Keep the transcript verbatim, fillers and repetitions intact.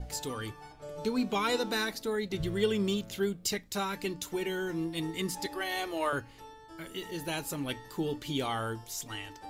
Backstory. Do we buy the backstory? Did you really meet through TikTok and Twitter and, and Instagram, or is that some like cool P R slant?